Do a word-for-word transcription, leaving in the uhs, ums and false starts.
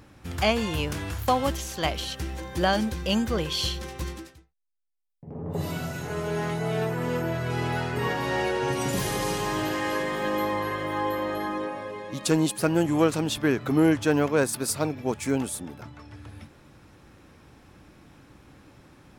au forward slash learn English. 이천이십삼년 유월 삼십일 금요일 저녁의 에스비에스 한국어 주요 뉴스입니다.